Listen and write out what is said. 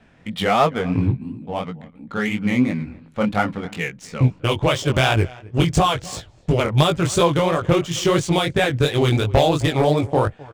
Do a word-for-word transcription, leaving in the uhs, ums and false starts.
Good job, and we'll have a great evening and fun time for the kids. So no question about it. We talked, what, a month or so ago in our coach's show, something like that, when the ball was getting rolling for